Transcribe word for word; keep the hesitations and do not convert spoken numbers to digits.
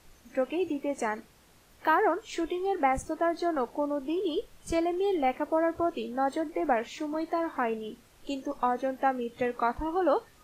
পুত্রকেই দিতে চান, কারণ শুটিংয়ের ব্যস্ততার জন্য কোনোদিনই ছেলেমেয়ের লেখাপড়ার প্রতি নজর দেবার সময় তার হয়নি। কিন্তু অজন্তা মিত্রের কথা হলো